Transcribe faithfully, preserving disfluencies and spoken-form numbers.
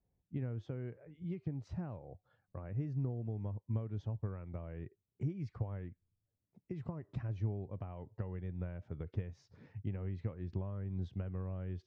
You know, so you can tell, right? His normal mo- modus operandi, he's quite, he's quite casual about going in there for the kiss. You know, he's got his lines memorized.